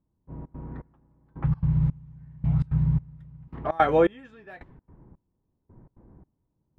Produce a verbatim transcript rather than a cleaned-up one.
Alright, well, usually that...